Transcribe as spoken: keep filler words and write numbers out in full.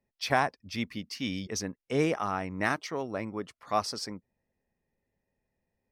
ChatGPT is an A I natural language processing